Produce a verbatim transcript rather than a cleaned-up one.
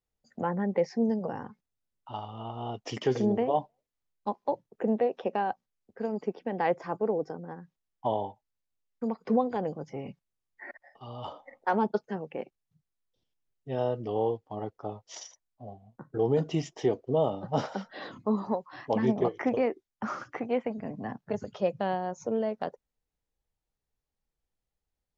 만한데 숨는 거야. 아 들켜주는 근데 거? 어 어 근데 걔가 그럼 들키면 날 잡으러 오잖아. 어. 그럼 막 도망가는 거지. 아. 나만 쫓아오게. 야 너 뭐랄까 어 로맨티스트였구나. 어 어릴 난 막 때부터. 그게 그게 생각나. 그래서 걔가 술래가